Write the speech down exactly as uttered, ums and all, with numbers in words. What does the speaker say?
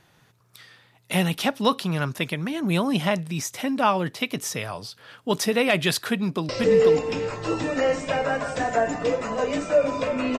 And I kept looking and I'm thinking, man, we only had these ten dollar ticket sales. Well, today I just couldn't believe it.